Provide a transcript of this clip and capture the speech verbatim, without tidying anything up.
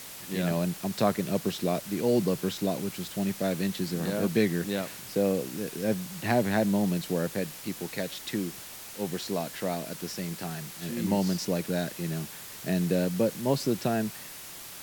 You yeah. know, and I'm talking upper slot, the old upper slot, which was twenty-five inches or, yeah. or bigger. Yeah. So I have had moments where I've had people catch two over slot trout at the same time, and, and moments like that, you know. And uh, but most of the time,